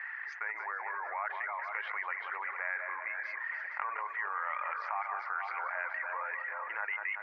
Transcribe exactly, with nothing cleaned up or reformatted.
This thing where we're watching, especially like really bad movies. I don't know if you're a, a soccer person or what have you, but you're not eating.